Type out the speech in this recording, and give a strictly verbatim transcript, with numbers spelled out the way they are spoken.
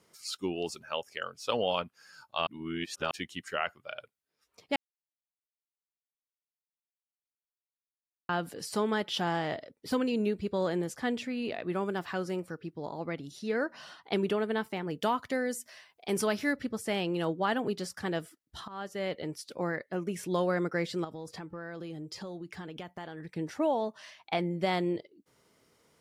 schools and healthcare and so on. Uh, we still have to keep track of that. Yeah. Have so much, uh, so many new people in this country. We don't have enough housing for people already here, and we don't have enough family doctors. And so I hear people saying, you know, why don't we just kind of pause it and, or at least lower immigration levels temporarily until we kind of get that under control, and then